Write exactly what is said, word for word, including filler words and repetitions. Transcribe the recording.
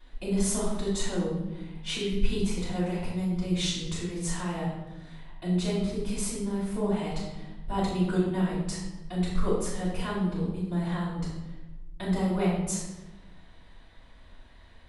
In a softer tone, she repeated her recommendation to retire, and gently kissing my forehead, bade me good night, and put her candle in my hand, and I went.